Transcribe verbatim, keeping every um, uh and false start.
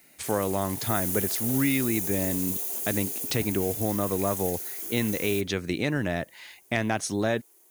for a long time, but it's really been, I think, taken to a whole nother level in the age of the internet. And that's led